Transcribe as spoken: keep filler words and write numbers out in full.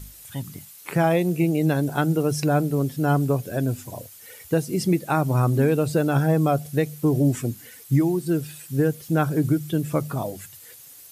Fremde. Kain ging in ein anderes Land und nahm dort eine Frau. Das ist mit Abraham, der wird aus seiner Heimat wegberufen. Josef wird nach Ägypten verkauft.